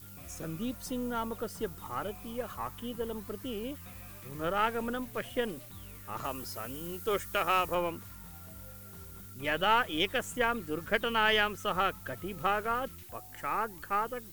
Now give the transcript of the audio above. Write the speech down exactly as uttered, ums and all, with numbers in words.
Sandeep sing नामकस्य भारतीयहाकीदलं प्रति पुनरागमनं पश्यन् अहं सन्तुष्टः अभवम्। यदा एकस्यां दुर्घटनायां सः कटिभागात् पक्षाघात